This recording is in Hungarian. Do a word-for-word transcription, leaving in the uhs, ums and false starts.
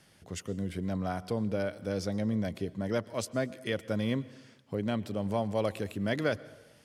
okoskodni, úgyhogy nem látom, de, de ez engem mindenképp meglep. Azt megérteném, hogy nem tudom, van valaki, aki megvett